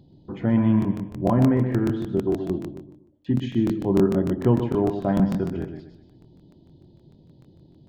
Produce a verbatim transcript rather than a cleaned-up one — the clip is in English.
For training winemakers, but also teaches other agricultural science subjects.